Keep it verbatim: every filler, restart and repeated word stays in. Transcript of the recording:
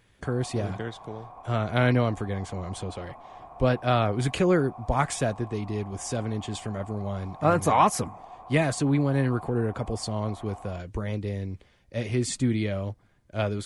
Curse, yeah. Curse, cool. Uh, and I know I'm forgetting someone. I'm so sorry. But uh, it was a killer box set that they did with seven inches from everyone. Oh, that's and, awesome. Yeah, so we went in and recorded a couple songs with uh, Brandon at his studio. Uh, that was